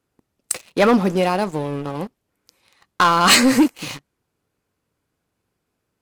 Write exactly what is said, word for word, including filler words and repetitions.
Já mám hodně ráda volno a